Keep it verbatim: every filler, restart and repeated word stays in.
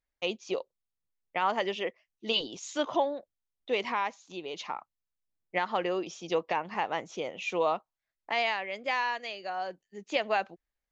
美酒，然后他就是李司空对他习以为常，然后刘禹锡就感慨万千说，哎呀，人家那个见怪不